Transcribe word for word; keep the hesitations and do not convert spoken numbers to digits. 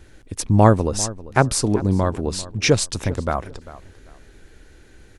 It's marvelous, absolutely marvelous, just to think about it.